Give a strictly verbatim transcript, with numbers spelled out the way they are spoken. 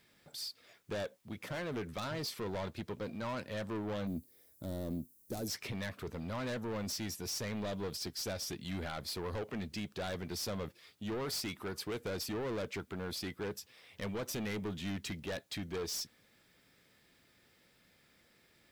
that we kind of advise for a lot of people, but not everyone um, does connect with them. Not everyone sees the same level of success that you have. So we're hoping to deep dive into some of your secrets with us, your Electricpreneur secrets, and what's enabled you to get to this